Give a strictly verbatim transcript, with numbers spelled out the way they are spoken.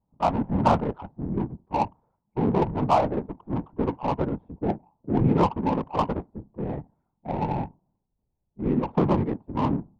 나는 대답에 갔을 이후부터 좀 더 그냥 나에 대해서 그냥 그대로 받아들여지고, 오히려 그거를 받아들였을 때, 어, 이게 역설적이겠지만,